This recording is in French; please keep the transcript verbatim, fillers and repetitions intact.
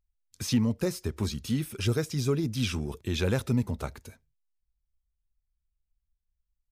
Si mon test est positif, je reste isolé dix jours et j'alerte mes contacts.